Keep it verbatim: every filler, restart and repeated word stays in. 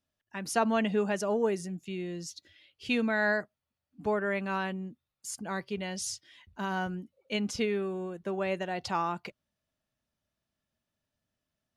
I'm someone who has always infused humor bordering on snarkiness um, into the way that I talk.